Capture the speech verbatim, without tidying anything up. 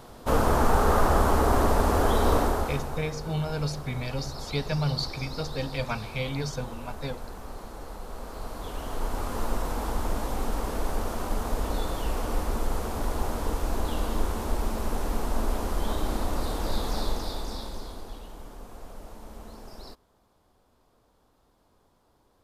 Este es uno de los primeros siete manuscritos del Evangelio según Mateo.